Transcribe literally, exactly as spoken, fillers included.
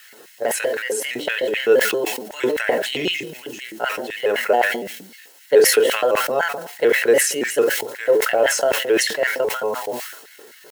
Essa recente ajuda do importantíssimo de Efraim. Jesus falou, não, eu preciso porque o cara só Deus quer tomar conta.